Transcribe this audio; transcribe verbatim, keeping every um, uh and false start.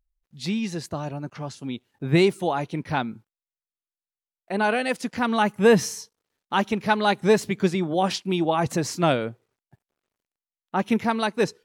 Jesus died on the cross for me, therefore I can come. And I don't have to come like this. I can come like this because He washed me white as snow. I can come like this.